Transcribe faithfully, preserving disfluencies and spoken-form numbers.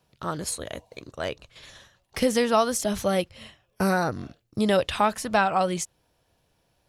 honestly, I think. Like, because there's all this stuff, like, um, you know, it talks about all these